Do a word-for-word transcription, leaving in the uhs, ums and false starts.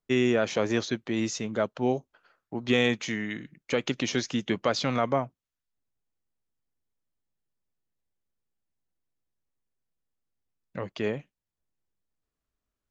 et à choisir ce pays, Singapour, ou bien tu, tu as quelque chose qui te passionne là-bas? Ok,